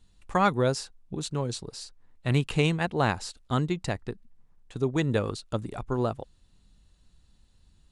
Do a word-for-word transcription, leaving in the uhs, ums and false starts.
Progress was noiseless, and he came at last, undetected, to the windows of the upper level.